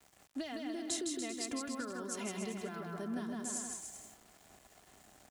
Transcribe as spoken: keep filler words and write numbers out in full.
Then the two next-door girls handed round the nuts.